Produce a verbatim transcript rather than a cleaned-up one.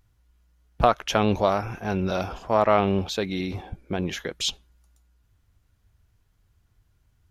Pak Changhua and the Hwarang Segi manuscripts.